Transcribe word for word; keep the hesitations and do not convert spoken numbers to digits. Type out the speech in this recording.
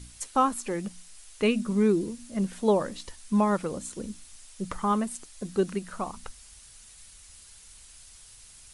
fostered, they grew and flourished marvelously and promised a goodly crop.